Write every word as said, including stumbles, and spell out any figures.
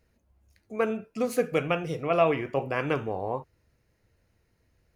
มันรู้สึกเหมือนมันเห็นว่าเราอยู่ตรงนั้นน่ะหมอ